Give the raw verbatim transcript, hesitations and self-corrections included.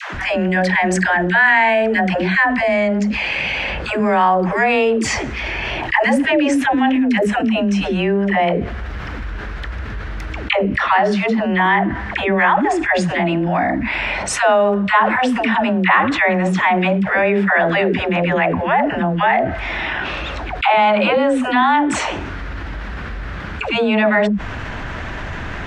No time's gone by, nothing happened, you were all great. And this may be someone who did something to you that it caused you to not be around this person anymore. So that person coming back during this time may throw you for a loop. You may be like, what in the what? And it is not the universe